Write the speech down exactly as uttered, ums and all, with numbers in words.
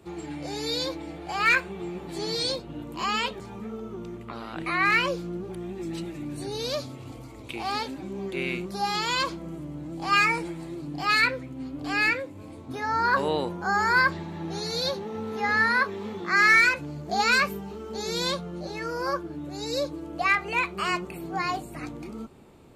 E F G H I J K L M N O P Q R S T U V W X Y Z.